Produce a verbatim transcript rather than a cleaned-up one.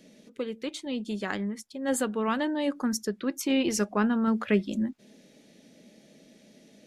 політичної діяльності, не забороненої Конституцією і законами України.